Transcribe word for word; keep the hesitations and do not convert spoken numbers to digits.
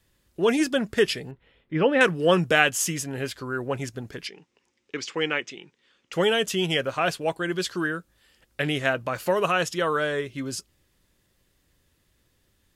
When he's been pitching, he's only had one bad season in his career when he's been pitching. It was twenty nineteen. twenty nineteen, he had the highest walk rate of his career, and he had by far the highest E R A. He was